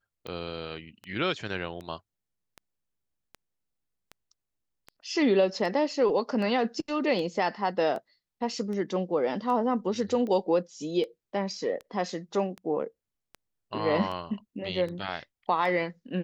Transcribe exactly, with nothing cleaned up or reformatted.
呃娱娱乐圈的人物吗？是娱乐圈，但是我可能要纠正一下他的，他是不是中国人？他好像不是嗯，中国国籍，但是他是中国人，啊，那种明白。华人。嗯